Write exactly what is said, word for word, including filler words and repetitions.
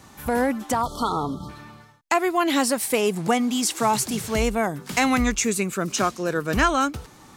Bird dot com. Everyone has a fave Wendy's Frosty flavor. And when you're choosing from chocolate or vanilla,